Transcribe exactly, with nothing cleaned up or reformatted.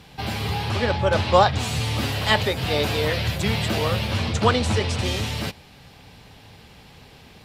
We're going to put a button on an epic day here, Dew Tour twenty sixteen.